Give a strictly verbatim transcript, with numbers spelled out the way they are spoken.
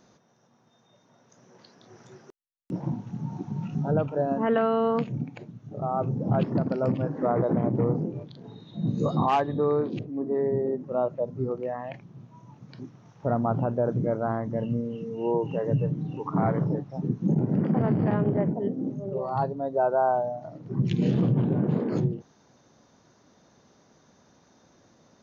Hello friend. Hello. तो आप आज का ब्लॉग में स्वागत है दोस्त। तो आज दोस्त मुझे थोड़ा सर्दी हो गया है, थोड़ा माथा दर्द कर रहा है, गर्मी वो क्या कहते हैं बुखार जैसा। तो आज मैं ज़्यादा